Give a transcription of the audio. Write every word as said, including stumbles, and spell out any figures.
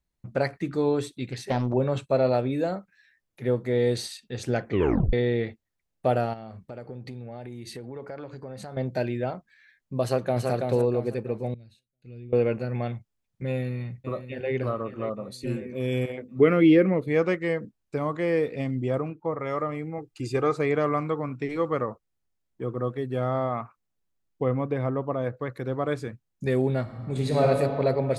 prácticos y que sean buenos para la vida, creo que es, es la clave para, para continuar. Y seguro, Carlos, que con esa mentalidad vas a alcanzar Alcanza, todo lo que te propongas. Te lo digo de verdad, hermano. Me, Cla- me alegra. Claro, claro, sí. Eh, bueno, Guillermo, fíjate que tengo que enviar un correo ahora mismo. Quisiera seguir hablando contigo, pero yo creo que ya podemos dejarlo para después. ¿Qué te parece? De una. Muchísimas gracias por la conversación.